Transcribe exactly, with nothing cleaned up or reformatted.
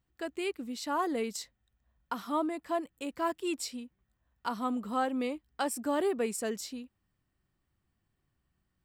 कतेक विशाल अछि आ हम एखन एकाकी छी आ हम घरमे असगरे बैसल छी।